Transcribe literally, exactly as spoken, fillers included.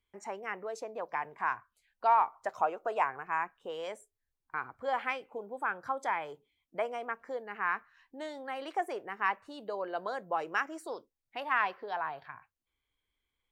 ใช้งานด้วยเช่นเดียวกันค่ะก็จะขอยกตัวอย่างนะคะเคสเพื่อให้คุณผู้ฟังเข้าใจได้ง่ายมากขึ้นนะคะหนึ่งในลิขสิทธิ์นะคะที่โดนละเมิดบ่อยมากที่สุดให้ทายคืออะไรค่ะ